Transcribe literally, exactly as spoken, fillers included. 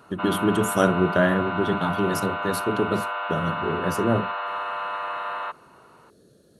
क्योंकि उसमें जो फर होता है वो मुझे काफ़ी ऐसा लगता है इसको तो बस अ, ऐसे ना